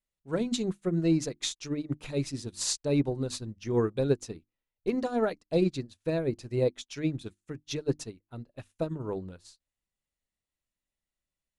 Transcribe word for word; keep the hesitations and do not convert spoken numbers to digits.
Ranging from these extreme cases of stableness and durability, indirect agents vary to the extremes of fragility and ephemeralness.